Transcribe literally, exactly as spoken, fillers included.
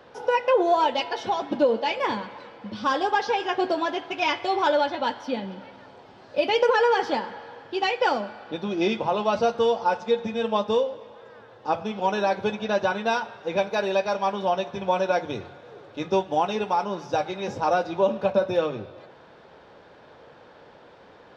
তো একটা ওয়ার্ড, একটা শব্দ, তাই না? ভালোবাসাই দেখো তোমাদের থেকে এত ভালোবাসা পাচ্ছি আমি, এটাই তো ভালোবাসা, কি তাই তো? কিন্তু এই ভালোবাসা তো আজকের দিনের মতো আপনি মনে রাখবেন কিনা জানি না, এখানকার এলাকার মানুষ অনেকদিন মনে রাখবে, কিন্তু মনের মানুষ যাকে নিয়ে সারা জীবন কাটাতে হবে